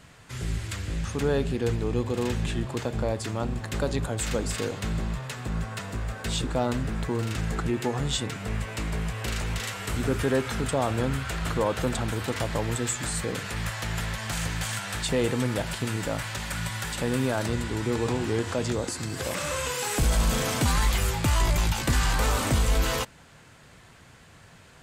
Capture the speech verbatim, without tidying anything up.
프로의 길은 노력으로 길고 닦아야지만 끝까지 갈 수가 있어요. 시간, 돈, 그리고 헌신. 이것들에 투자하면 그 어떤 장벽도 다 넘어설 수 있어요. 제 이름은 야키입니다. 재능이 아닌 노력으로 여기까지 왔습니다.